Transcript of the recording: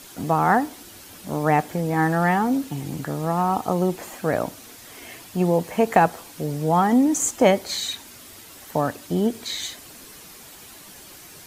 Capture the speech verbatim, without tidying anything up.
bar, wrap your yarn around and draw a loop through. You will pick up one stitch for each